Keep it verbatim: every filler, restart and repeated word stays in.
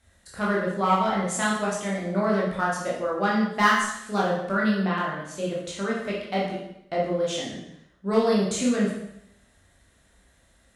covered with lava, and the southwestern and northern parts of it were one vast flood of burning matter in a state of terrific eb- ebullition, rolling to and